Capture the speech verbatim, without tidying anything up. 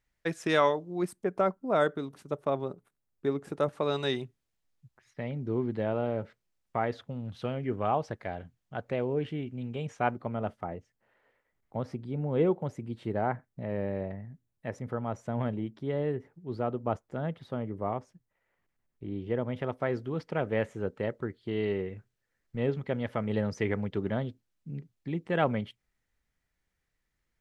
Vai ser algo espetacular pelo que você tá falando, pelo que você tá falando aí. Sem dúvida, ela faz com um sonho de valsa, cara. Até hoje ninguém sabe como ela faz. Conseguimos, eu consegui tirar eh, essa informação ali que é usado bastante o sonho de valsa. E geralmente ela faz duas travessas até, porque mesmo que a minha família não seja muito grande, literalmente